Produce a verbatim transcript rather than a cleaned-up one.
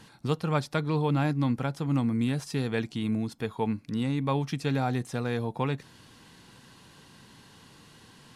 Zotrvať tak dlho na jednom pracovnom mieste je veľkým úspechom nie iba učiteľa, ale celého kolektívu.